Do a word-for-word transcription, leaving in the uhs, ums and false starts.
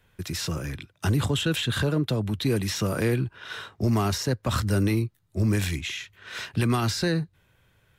את ישראל. אני חושב שחרם תרבותי על ישראל הוא מעשה פחדני ומביש. למעשה,